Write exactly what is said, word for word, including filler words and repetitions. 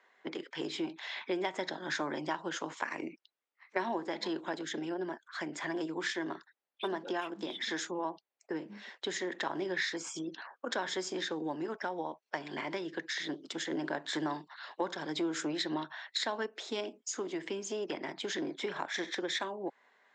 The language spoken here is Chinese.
这个培训，人家在找的时候，人家会说法语，然后我在这一块就是没有那么很强的一个优势嘛。那么第二个点是说，对，就是找那个实习。我找实习的时候，我没有找我本来的一个职，就是那个职能，我找的就是属于什么稍微偏数据分析一点的，就是你最好是这个商务。